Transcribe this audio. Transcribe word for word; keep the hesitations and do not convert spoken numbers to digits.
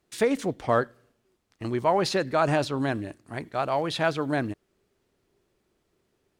faithful part, and we've always said God has a remnant, right? God always has a remnant.